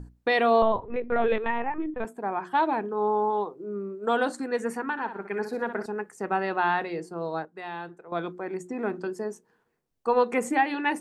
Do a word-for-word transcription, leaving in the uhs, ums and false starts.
Pero mi problema era mientras trabajaba, no, mm, no los fines de semana, porque no soy una persona que se va de bares o a- de antro o algo por el estilo. Entonces, como que sí hay una